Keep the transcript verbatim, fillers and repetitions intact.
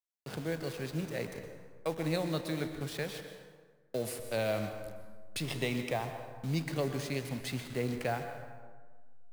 Wat gebeurt als we eens niet eten? Ook een heel natuurlijk proces. Of uh, psychedelica, microdoseren van psychedelica.